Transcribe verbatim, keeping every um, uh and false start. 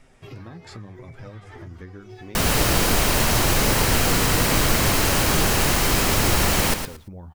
The maximum of health and vigor may does more